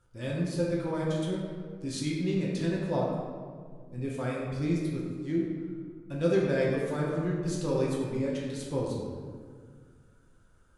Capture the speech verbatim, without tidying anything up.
Then, said the coadjutor, this evening at ten o'clock, and if I am pleased with you, another bag of five hundred pistoles will be at your disposal.